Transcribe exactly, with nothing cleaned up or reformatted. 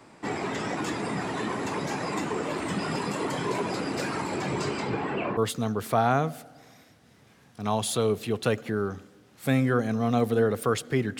Verse number five. And also, if you'll take your finger and run over there to First Peter